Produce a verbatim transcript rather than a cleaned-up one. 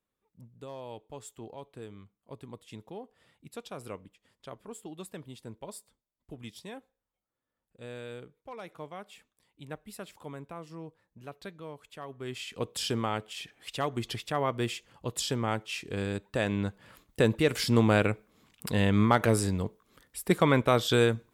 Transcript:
do postu o tym, o tym odcinku i co trzeba zrobić? Trzeba po prostu udostępnić ten post publicznie, yy, polajkować i napisać w komentarzu, dlaczego chciałbyś otrzymać, chciałbyś czy chciałabyś otrzymać yy, ten, ten pierwszy numer yy, magazynu. Z tych komentarzy